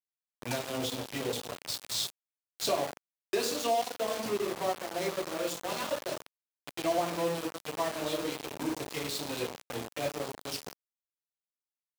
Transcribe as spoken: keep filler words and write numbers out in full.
And then there's an appeals process. So this is all done through the Department of Labor. There is one outlet. If you don't want to go to the Department of Labor, you can move the case into the federal district